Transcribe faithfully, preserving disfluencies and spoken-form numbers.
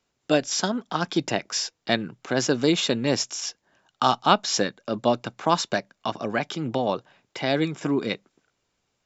But some architects and preservationists are upset about the prospect of a wrecking ball tearing through it.